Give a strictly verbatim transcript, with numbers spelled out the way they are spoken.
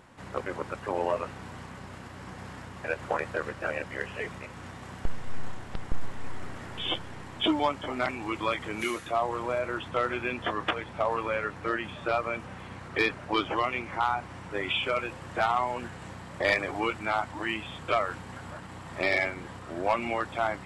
He'll be with the two eleven and the twenty-third Battalion of Your Safety. two one two nine would like a new tower ladder started in to replace tower ladder thirty-seven. It was running hot, they shut it down, and it would not restart. And one more time